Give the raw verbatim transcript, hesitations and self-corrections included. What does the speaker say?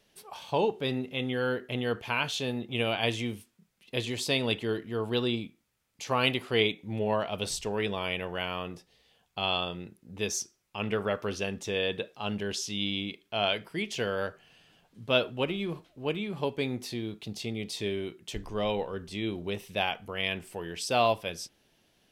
hope and, and your, and your passion, you know, as you've, as you're saying, like you're, you're really trying to create more of a storyline around um, this underrepresented undersea uh, creature. But what are you, what are you hoping to continue to, to grow or do with that brand for yourself as